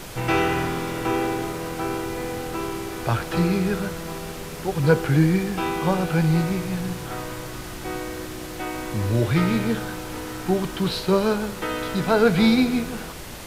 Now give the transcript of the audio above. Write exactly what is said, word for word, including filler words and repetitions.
Partir pour ne plus revenir, mourir pour tous ceux qui veulent vivre.